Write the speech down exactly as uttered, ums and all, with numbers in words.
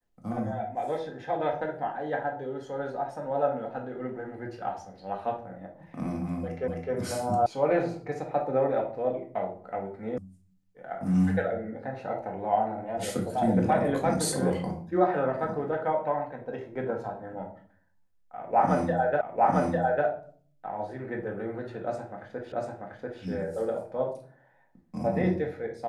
اه. انا ما اقدرش، مش هقدر اختلف مع اي حد يقول سواريز احسن، ولا ان حد يقول ابراهيموفيتش احسن صراحه يعني. اه. لكن لكن آه، سواريز كسب حتى دوري ابطال او او اتنين، يعني مش فاكر، مم. ما كانش اكتر الله اعلم يعني. مش بس انا فاكرين اللي فا- اللي الارقام فاكره اللي الصراحة. في واحد انا فاكره ده كا- طبعا كان تاريخي جدا ساعه نيمار، آه، وعمل فيه اه. اداء وعمل فيه اه. اداء عظيم جدا. ابراهيموفيتش للاسف ما كسبش للاسف ما كسبش مم. دوري ابطال، فدي اه. تفرق.